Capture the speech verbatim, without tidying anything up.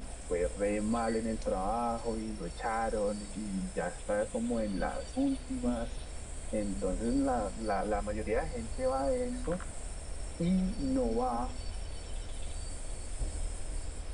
fue re mal en el trabajo y lo echaron y ya está como en las últimas. Entonces la, la, la mayoría de gente va a eso y no va